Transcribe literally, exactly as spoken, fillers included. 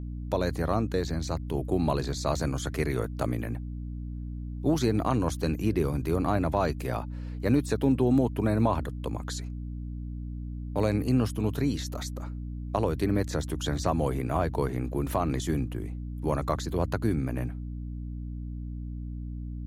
Kappaleet ja ranteeseen sattuu kummallisessa asennossa kirjoittaminen. Uusien annosten ideointi on aina vaikeaa, ja nyt se tuntuu muuttuneen mahdottomaksi. Olen innostunut riistasta. Aloitin metsästyksen samoihin aikoihin kuin Fanny syntyi, vuonna kaksituhattakymmenen.